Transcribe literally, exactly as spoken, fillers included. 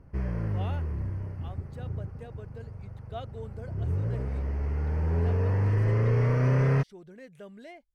वा, आमच्या पत्त्याबद्दल इतका गोंधळ असूनही तुम्हाला पत्त्याचे शोधणे जमले?